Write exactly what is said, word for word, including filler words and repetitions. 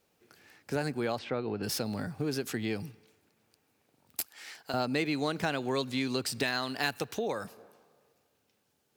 Because I think we all struggle with this somewhere. Who is it for you? Uh, maybe one kind of worldview looks down at the poor.